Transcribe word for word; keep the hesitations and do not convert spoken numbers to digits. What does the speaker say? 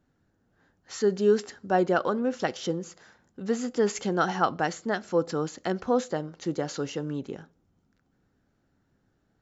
Seduced by their own reflections, visitors cannot help but snap photos and post them to their social media.